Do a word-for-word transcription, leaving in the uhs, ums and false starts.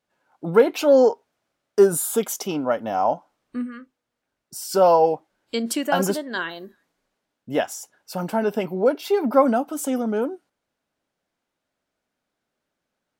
Rachel is sixteen right now. Mm-hmm. So... In two thousand nine. Just, yes. So I'm trying to think, would she have grown up with Sailor Moon?